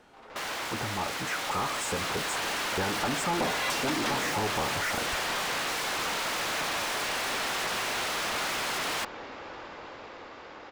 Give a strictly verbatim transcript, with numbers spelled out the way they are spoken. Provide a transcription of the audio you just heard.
untermalten Sprachsamples, deren Anzahl unüberschaubar erscheint.